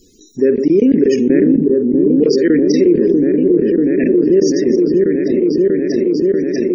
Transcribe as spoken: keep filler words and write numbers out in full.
that the Englishman was irritated at this tale.